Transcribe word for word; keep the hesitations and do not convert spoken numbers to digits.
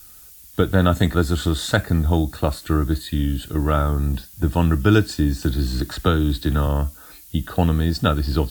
But then I think there's a sort of second whole cluster of issues around the vulnerabilities that is exposed in our economies. Now, this is